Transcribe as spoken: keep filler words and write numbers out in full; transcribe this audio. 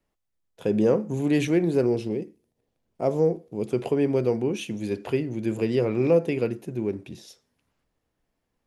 Très bien. Vous voulez jouer? Nous allons jouer. Avant votre premier mois d'embauche, si vous êtes pris, vous devrez lire l'intégralité de One Piece.